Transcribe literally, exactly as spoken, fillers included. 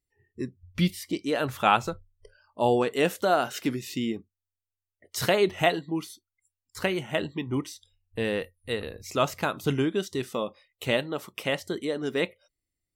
bitske æren fra sig. Og efter, skal vi sige, tre og et halvt mus, tre og et halvt minuts øh, øh, slåskamp, så lykkedes det for katten at få kastet ærenet væk.